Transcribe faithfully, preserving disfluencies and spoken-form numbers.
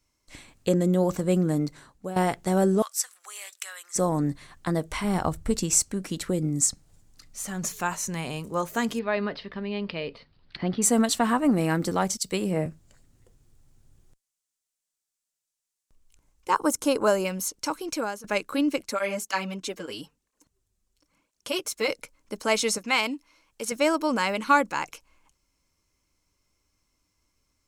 in the north of England, where there are lots of weird goings-on and a pair of pretty spooky twins. Sounds fascinating. Well, thank you very much for coming in, Kate. Thank you so much for having me. I'm delighted to be here. That was Kate Williams talking to us about Queen Victoria's Diamond Jubilee. Kate's book, The Pleasures of Men, is available now in hardback